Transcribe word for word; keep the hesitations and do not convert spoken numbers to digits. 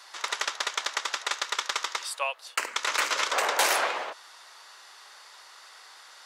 He stopped.